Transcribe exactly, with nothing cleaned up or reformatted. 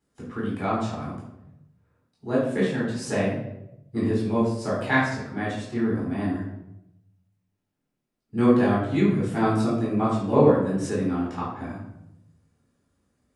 the pretty godchild, led Fisher to say, in his most sarcastic magisterial manner, "No doubt you have found something much lower than sitting on a top hat."